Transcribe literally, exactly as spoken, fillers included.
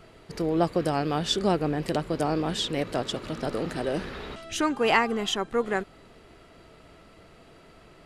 Lakodalmas, galgamenti lakodalmas népdalcsokrot adunk elő. Sonkoly Ágnes a program